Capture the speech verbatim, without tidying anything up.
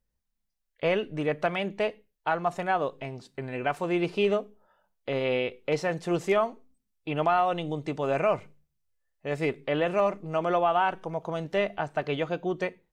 él directamente ha almacenado en, en el grafo dirigido eh, esa instrucción y no me ha dado ningún tipo de error. Es decir, el error no me lo va a dar, como os comenté, hasta que yo ejecute